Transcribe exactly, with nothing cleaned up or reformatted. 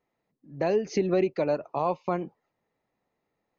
Dull silvery color, often